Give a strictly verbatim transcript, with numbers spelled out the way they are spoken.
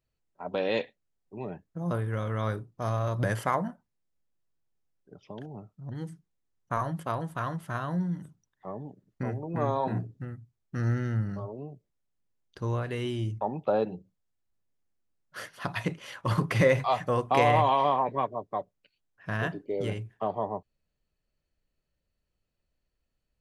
À bệ, đúng rồi. Rồi rồi rồi, ờ, bệ phóng. Bệ phóng hả? Phóng phóng phóng phóng phóng. Phóng, Ừ, phóng đúng ừ, ừ, không? ừ. Ừ. Phóng, Thua đi. phóng tên. Phải. Ok. À, Ok. học học học học. Để Hả tôi kêu này, gì? học học học.